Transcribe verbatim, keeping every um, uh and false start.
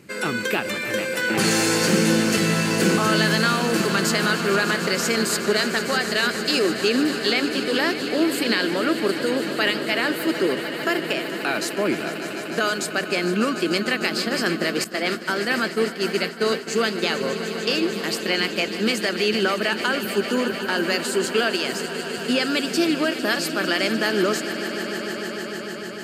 Amb Carme Canet. Hola de nou, comencem el programa tres-cents quaranta-quatre i últim. L'hem titulat Un final molt oportú per encarar el futur. Per què? Spoiler. Doncs perquè en l'últim Entre Caixes entrevistarem el dramaturg i director Joan Llago. Ell estrena aquest mes d'abril l'obra El futur, el versus Glòries. I amb Meritxell Huertas parlarem de Los